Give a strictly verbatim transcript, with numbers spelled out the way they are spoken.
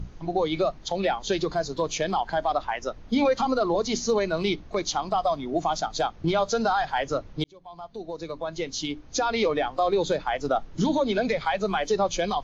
不过一个从两岁就开始做全脑开发的孩子，因为他们的逻辑思维能力会强大到你无法想象。你要真的爱孩子，你就帮他度过这个关键期。家里有两到六岁孩子的，如果你能给孩子买这套全脑